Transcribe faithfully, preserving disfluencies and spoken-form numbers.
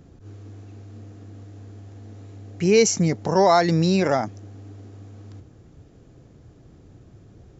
песни про альмира